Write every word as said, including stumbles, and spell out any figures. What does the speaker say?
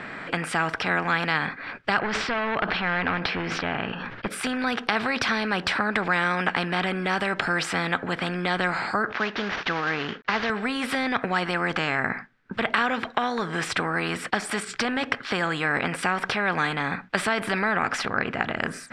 in South Carolina. That was so apparent on Tuesday. It seemed like every time I turned around, I met another person with another heartbreaking story as a reason why they were there. But out of all of the stories of systemic failure in South Carolina, besides the Murdaugh story, that is,